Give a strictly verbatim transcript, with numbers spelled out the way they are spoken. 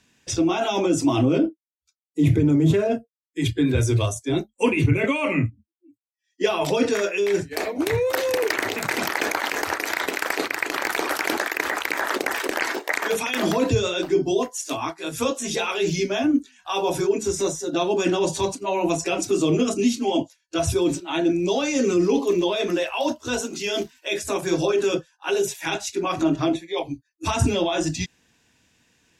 Mein Name ist Manuel. Ich bin der Michael. Ich bin der Sebastian. Und ich bin der Gordon. Ja, heute... Äh, ja. Wir feiern heute Geburtstag, vierzig Jahre He-Man, aber für uns ist das darüber hinaus trotzdem auch noch was ganz Besonderes. Nicht nur, dass wir uns in einem neuen Look und neuem Layout präsentieren, extra für heute alles fertig gemacht und haben natürlich auch passenderweise die